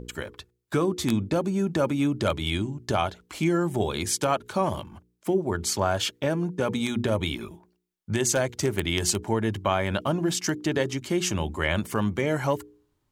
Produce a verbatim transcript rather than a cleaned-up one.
script. Go to www.purevoice.com forward slash MWW. This activity is supported by an unrestricted educational grant from Bear Health.